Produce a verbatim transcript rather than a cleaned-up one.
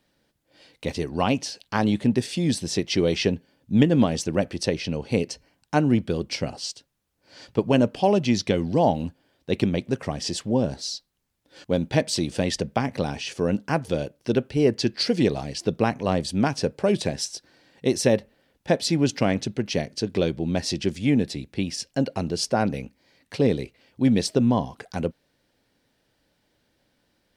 Get it right, and you can diffuse the situation, minimise the reputational hit, and rebuild trust. But when apologies go wrong, they can make the crisis worse. When Pepsi faced a backlash for an advert that appeared to trivialise the Black Lives Matter protests, it said Pepsi was trying to project a global message of unity, peace and understanding. Clearly, we missed the mark and a